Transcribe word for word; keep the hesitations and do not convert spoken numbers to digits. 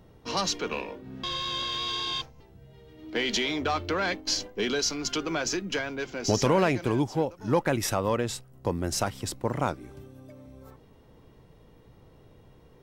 Hospital. Paging doctor X. He listens to the message and if necessary... Motorola introdujo localizadores con mensajes por radio.